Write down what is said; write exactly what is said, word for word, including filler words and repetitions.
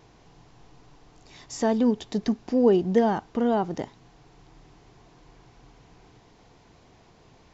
салют ты тупой да правда